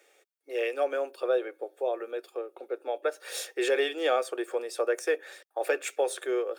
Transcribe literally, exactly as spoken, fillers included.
Il y a énormément de travail, oui, pour pouvoir le mettre, heu, complètement en place et j'allais y venir, hein, sur les fournisseurs d'accès. En fait, je pense que